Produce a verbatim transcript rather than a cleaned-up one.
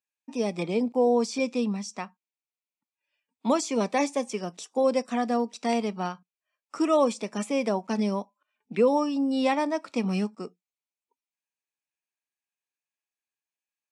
ティアで連行を教えていました。もし私たちが気功で体を鍛えれば、苦労して稼いだお金を病院にやらなくてもよく、